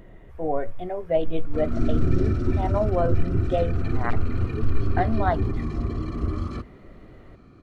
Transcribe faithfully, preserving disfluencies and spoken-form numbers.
Ford innovated with a new panel loading gate pack, unlike